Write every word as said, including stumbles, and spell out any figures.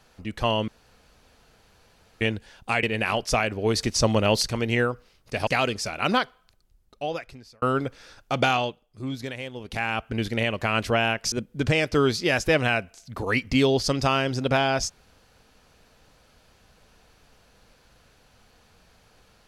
do come in. I did an outside voice, get someone else to come in here to help scouting side. I'm not all that concerned about who's going to handle the cap and who's going to handle contracts. The, the Panthers, yes, they haven't had great deals sometimes in the past.